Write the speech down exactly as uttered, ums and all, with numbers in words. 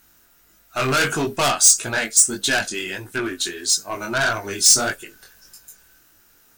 A local bus connects the jetty and villages on an hourly circuit.